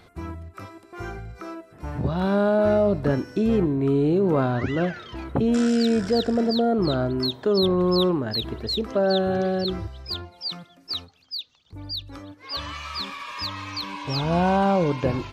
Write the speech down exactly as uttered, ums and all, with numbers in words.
Wow, dan ini warna hijau teman-teman, mantul. Mari kita simpan. Wow, dan